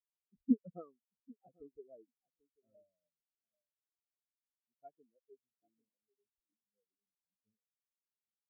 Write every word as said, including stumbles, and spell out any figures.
um, I think that like I think that like uh, the fact that Netflix is doing all this content